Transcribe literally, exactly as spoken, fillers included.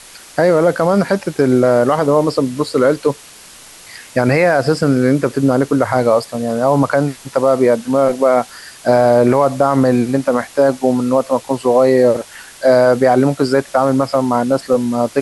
ايوه، لا كمان حته ال- الواحد هو مثلا بتبص لعيلته، يعني هي اساسا اللي انت بتبني عليه كل حاجه اصلا. يعني اول ما كان انت بقى بيقدموا لك بقى آه اللي هو الدعم اللي انت محتاجه من وقت ما تكون صغير، آه بيعلموك ازاي تتعامل مثلا مع الناس لما